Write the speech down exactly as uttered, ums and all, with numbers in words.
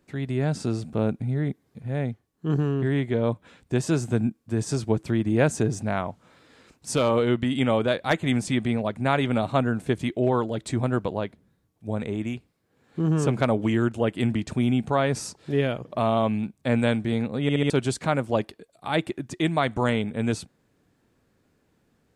three D S's, but here, hey, mm-hmm. here you go. This is the this is what three D S is now. So it would be, you know, that I could even see it being like not even one hundred fifty or like two hundred, but like one eighty. Mm-hmm. Some kind of weird, like, in-betweeny price. Yeah. Um, and then being, yeah, so just kind of like, I, in my brain, and this